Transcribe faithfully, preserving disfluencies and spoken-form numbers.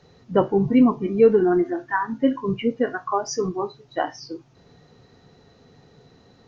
Dopo un primo periodo non esaltante, il computer raccolse un buon successo.